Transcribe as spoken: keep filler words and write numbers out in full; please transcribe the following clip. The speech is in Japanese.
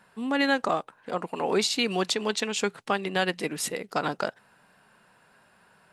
あんまりなんか、あの、この美味しいもちもちの食パンに慣れてるせいかなんか、